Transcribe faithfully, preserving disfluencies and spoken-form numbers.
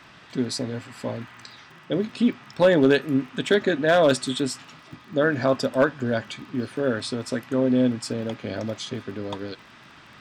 doing something for fun. And we can keep playing with it, and the trick now is to just learn how to art direct your fur. So it's like going in and saying, okay, how much taper do I really